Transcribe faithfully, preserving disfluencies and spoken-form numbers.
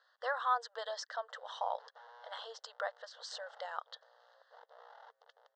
There Hans bid us come to a halt, and a hasty breakfast was served out.